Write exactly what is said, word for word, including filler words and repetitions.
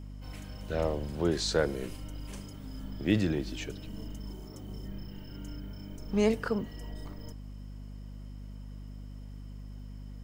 Да вы сами видели эти четки? Мельком.